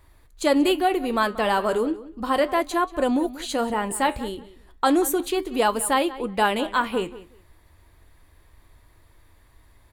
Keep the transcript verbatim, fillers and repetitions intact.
चंदीगड विमानतळावरून भारताच्या प्रमुख शहरांसाठी अनुसूचित व्यावसायिक उड्डाणे आहेत.